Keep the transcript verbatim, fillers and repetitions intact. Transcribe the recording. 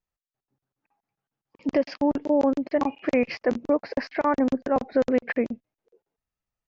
The school owns and operates the Brooks Astronomical Observatory.